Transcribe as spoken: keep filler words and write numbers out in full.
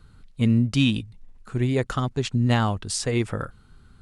Indeed, could he accomplish now to save her?